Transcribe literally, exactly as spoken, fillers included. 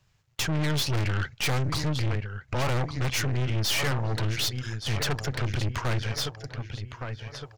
Two years later, John Kluge bought out Metromedia's shareholders and took the company private.